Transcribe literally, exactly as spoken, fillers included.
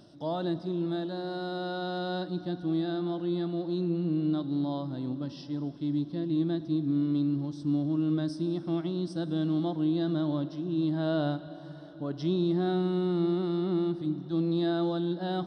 قالت الملائكة يا مريم إن الله يبشرك بكلمة منه اسمه المسيح عيسى ابن مريم وجيها وجيها في الدنيا والآخرة